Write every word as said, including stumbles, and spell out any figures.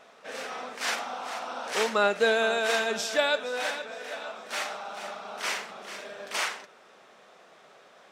اومده شب